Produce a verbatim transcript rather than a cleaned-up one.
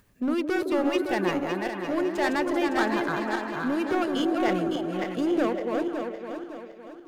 ᱱᱩᱭ ᱫᱚ ᱥᱚᱢᱤᱨ ᱠᱟᱱᱟᱭ, ᱯᱩᱱ ᱪᱟᱱᱟᱪ ᱨᱮᱭ ᱯᱟᱲᱦᱟᱜᱼᱟ᱾ ᱱᱩᱭ ᱫᱚ ᱤᱧ ᱠᱟᱹᱱᱟᱹᱧ, ᱤᱧ ᱫᱚ